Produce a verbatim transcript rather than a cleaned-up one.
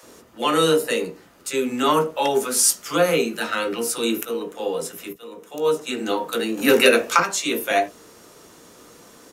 One other thing, do not overspray the handle so you fill the pores. If you fill the pores, you're not gonna, you'll get a patchy effect.